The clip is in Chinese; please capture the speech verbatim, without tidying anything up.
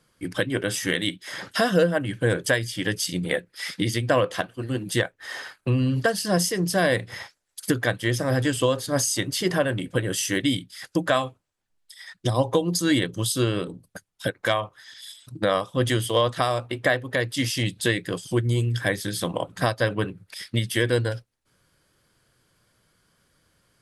女朋友的学历，他和他女朋友在一起了几年，已经到了谈婚论嫁。嗯，但是他现在就感觉上，他就说他嫌弃他的女朋友学历不高，然后工资也不是很高，然后就说他该不该继续这个婚姻还是什么？他在问，你觉得呢？